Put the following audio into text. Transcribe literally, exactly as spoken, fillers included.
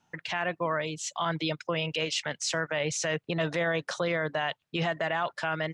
categories on the employee engagement survey. So, you know, very clear that you had that outcome. And